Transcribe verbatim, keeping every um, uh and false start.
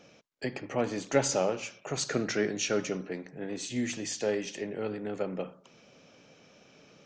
It comprises dressage, cross-country and show jumping, and is usually staged in early November.